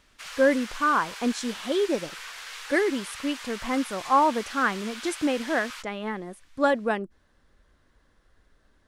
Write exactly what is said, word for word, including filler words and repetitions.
Gertie Pie, and she hated it. Gertie squeaked her pencil all the time, and it just made her, Diana's, blood run